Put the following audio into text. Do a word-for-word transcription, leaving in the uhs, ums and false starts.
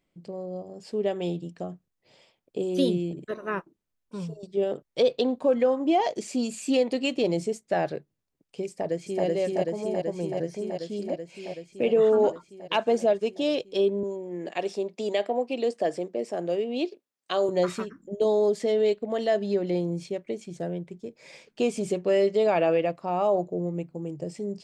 toda Suramérica. Sí, es Eh, verdad. sí, Mm. yo, eh, en Colombia sí siento que tienes estar, que estar así de alerta como comentaste en Chile, Ajá. pero a pesar de que en Argentina como que lo estás empezando a vivir, aún Ajá. así no se ve como la violencia precisamente que, que sí se puede llegar a ver acá o como me comentas en